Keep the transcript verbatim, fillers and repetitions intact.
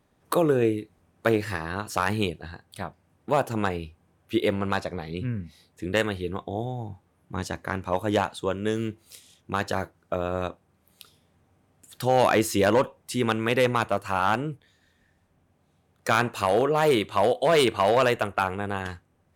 ก็เลยไปหาสาเหตุนะฮะว่าทำไม พี เอ็ม มันมาจากไหนถึงได้มาเห็นว่าอ๋อมาจากการเผาขยะส่วนหนึ่งมาจากเอ่อท่อไอเสียรถที่มันไม่ได้มาตรฐานการเผาไร่เผาอ้อยเผาอะไรต่างๆนานา